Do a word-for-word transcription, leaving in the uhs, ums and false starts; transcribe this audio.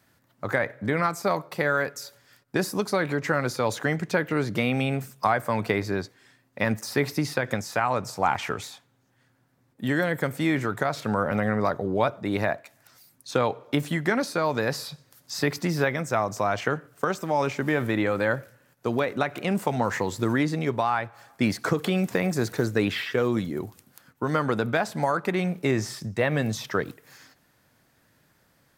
Okay, do not sell carrots. This looks like you're trying to sell screen protectors, gaming, iPhone cases, and sixty second salad slashers. You're gonna confuse your customer and they're gonna be like, what the heck? So if you're gonna sell this sixty second salad slasher, first of all, there should be a video there. The way, like infomercials, the reason you buy these cooking things is because they show you. Remember, the best marketing is demonstrate.